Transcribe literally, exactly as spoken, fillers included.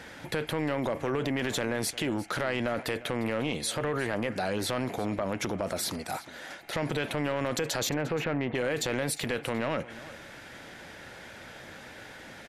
대통령과 볼로디미르 젤렌스키 우크라이나 대통령이 서로를 향해 날선 공방을 주고받았습니다. 트럼프 대통령은 어제 자신의 소셜미디어에 젤렌스키 대통령을